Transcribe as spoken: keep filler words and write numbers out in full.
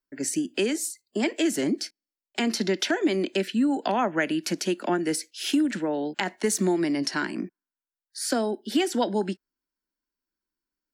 surrogacy is and isn't, and to determine if you are ready to take on this huge role at this moment in time. So here's what we'll be